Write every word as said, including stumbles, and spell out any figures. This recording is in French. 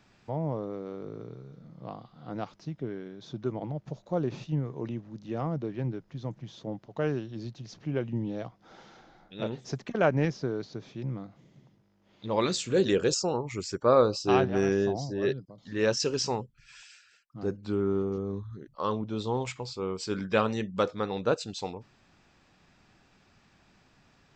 euh, un article se demandant pourquoi les films hollywoodiens deviennent de plus en plus sombres, pourquoi ils n'utilisent plus la lumière. Euh, Mhm. C'est de quelle année ce, ce film? Alors là, celui-là, il est récent, hein, je sais pas, Ah, c'est, il est mais récent, c'est, ouais, bah, il est assez récent, hein. ouais. Date de un ou deux ans, je pense. euh, C'est le dernier Batman en date, il me semble, hein.